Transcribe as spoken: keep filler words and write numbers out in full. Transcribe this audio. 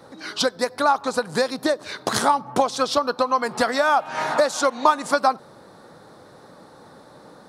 Je déclare que cette vérité prend possession de ton homme intérieur et se manifeste dans